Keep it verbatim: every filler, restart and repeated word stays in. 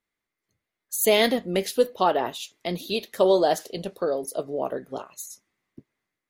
Sand mixed with potash and heat coalesced into pearls of water glass.